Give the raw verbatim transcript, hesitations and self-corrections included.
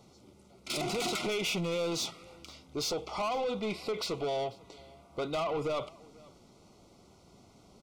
Anticipation is, this will probably be fixable, but not without